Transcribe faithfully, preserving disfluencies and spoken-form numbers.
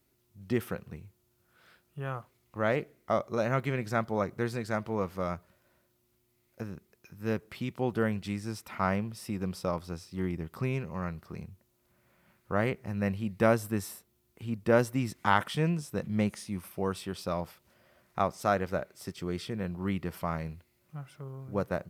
differently. Yeah. Right? Uh, and I'll give an example. Like, there's an example of uh, the people during Jesus' time see themselves as you're either clean or unclean. Right? And then he does this, he does these actions that makes you force yourself outside of that situation and redefine Absolutely. what that